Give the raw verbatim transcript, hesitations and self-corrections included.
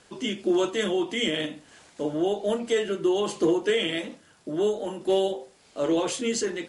कुव्वतें होती हैं तो वो उनके जो दोस्त होते हैं वो उनको रोशनी से